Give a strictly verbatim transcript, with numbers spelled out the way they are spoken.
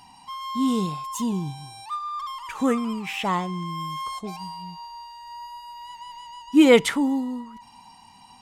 夜静春山空，月出